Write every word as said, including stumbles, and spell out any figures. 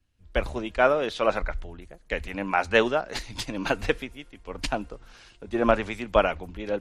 perjudicado son las arcas públicas, que tienen más deuda, tienen más déficit y por tanto lo tienen más difícil para cumplir el